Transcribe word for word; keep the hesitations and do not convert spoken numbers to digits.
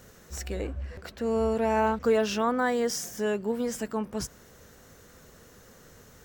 która kojarzona jest głównie z taką postacią